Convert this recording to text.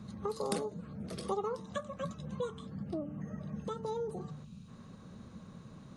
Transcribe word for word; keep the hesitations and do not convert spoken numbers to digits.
Okay, there you go.